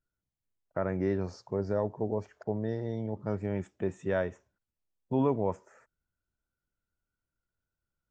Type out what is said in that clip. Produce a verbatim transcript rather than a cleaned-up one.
Caranguejo, essas coisas, é algo que eu gosto de comer em ocasiões especiais. Lula eu gosto.